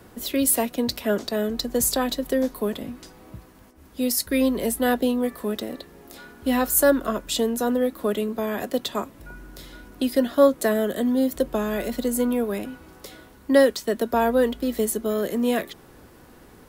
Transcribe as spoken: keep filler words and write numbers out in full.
A three second countdown to the start of the recording. Your screen is now being recorded. You have some options on the recording bar at the top. You can hold down and move the bar if it is in your way. Note that the bar won't be visible in the act.